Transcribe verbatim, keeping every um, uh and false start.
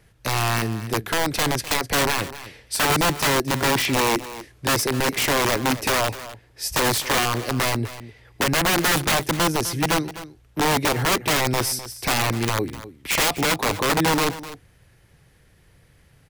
and the current tenants can't pay rent. So we need to negotiate this and make sure that retail stays strong. And then when everyone goes back to business, if you didn't really get hurt during this time, you know, shop local, go to your local